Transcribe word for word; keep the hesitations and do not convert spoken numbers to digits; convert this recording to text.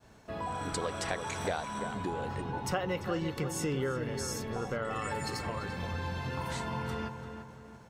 Until like tech got good. Technically, you can see Uranus with a bare eye. It's just hard.